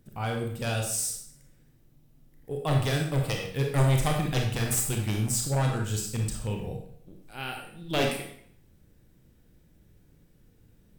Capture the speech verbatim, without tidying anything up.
I would guess... Again, okay, are we talking against the Goon Squad or just in total? Uh, like...